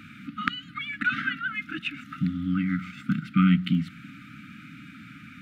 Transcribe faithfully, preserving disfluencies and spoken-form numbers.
Bet you're full, you're fat spikies.